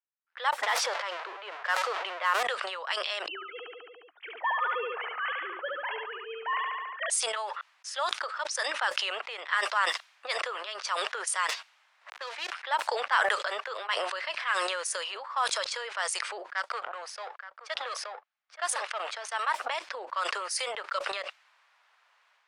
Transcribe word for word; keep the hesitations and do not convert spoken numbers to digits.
Club đã trở thành tụ điểm cá cược đình đám được nhiều anh em. Casino, slot cực hấp dẫn và kiếm tiền an toàn, nhận thưởng nhanh chóng từ sàn. Từ vê i pê Club cũng tạo được ấn tượng mạnh với khách hàng nhờ sở hữu kho trò chơi và dịch vụ cá cược đồ sộ, chất lượng. Các sản phẩm cho ra mắt bet thủ còn thường xuyên được cập nhật.